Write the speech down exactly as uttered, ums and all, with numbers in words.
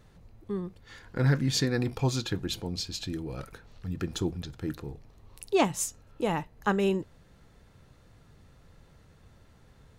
Mm. And have you seen any positive responses to your work when you've been talking to the people? Yes, yeah. I mean,